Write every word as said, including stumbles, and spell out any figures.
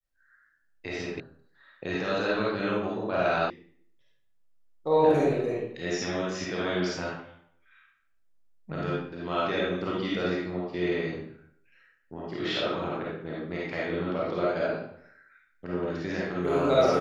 Ese, ese tema te lo puedo cambiar un poco para Ok, el- ok. ese momentcito me gusta. Cuando Ujú. me va a tirar un truquito así como que, como que, uy, a lo mejor me, me, me caigo y me parto la cara. Por lo menos que sea con una buena Claro,